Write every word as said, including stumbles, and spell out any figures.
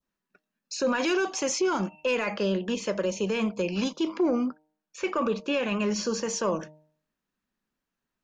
Su mayor obsesión era que el vicepresidente Lee Ki-pung se convirtiera en el sucesor.